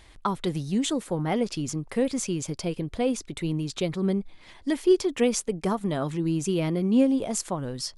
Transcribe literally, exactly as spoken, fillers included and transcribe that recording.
After the usual formalities and courtesies had taken place between these gentlemen, Lafitte addressed the governor of Louisiana nearly as follows.